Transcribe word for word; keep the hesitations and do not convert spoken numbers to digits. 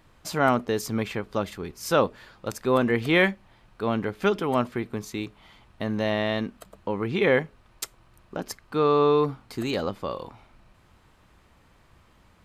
mess around with this and make sure it fluctuates. So let's go under here, go under filter one frequency, and then over here let's go to the L F O.